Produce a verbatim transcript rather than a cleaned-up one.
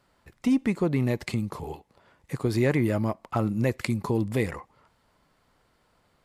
tipico di Nat King Cole. E così arriviamo al Nat King Cole vero.